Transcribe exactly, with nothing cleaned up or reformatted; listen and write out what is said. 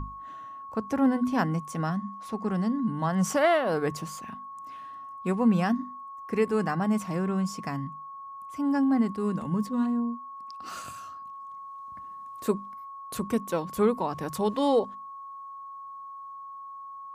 겉으로는 티 안 냈지만 속으로는 만세 외쳤어요. 여보 미안. 그래도 나만의 자유로운 시간. 생각만 해도 너무 좋아요. 좋, 좋겠죠. 좋을 것 같아요. 저도